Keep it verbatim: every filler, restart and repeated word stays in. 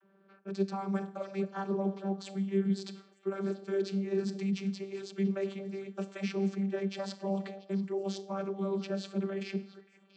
At a time when only analog clocks were used, for over thirty years D G T has been making the official FIDE chess clock, endorsed by the World Chess Federation.